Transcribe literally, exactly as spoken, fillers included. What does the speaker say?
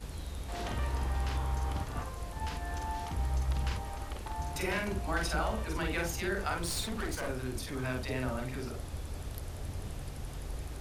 Dan Martell is my guest here. I'm super excited to have Dan on because